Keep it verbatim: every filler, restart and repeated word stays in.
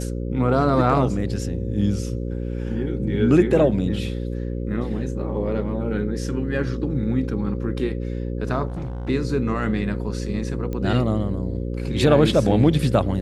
Morar na literalmente, assim. Isso. Meu Deus. Literalmente. Não, mas da hora, mano. Isso me ajudou muito, mano, porque eu tava com um peso enorme aí na consciência pra poder... Não, não, não, não. Geralmente dá bom, é muito difícil dar ruim.